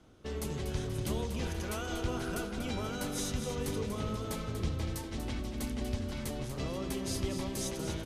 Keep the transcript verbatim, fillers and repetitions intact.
В долгих травах обнимать седой туман, вроде с небом стать.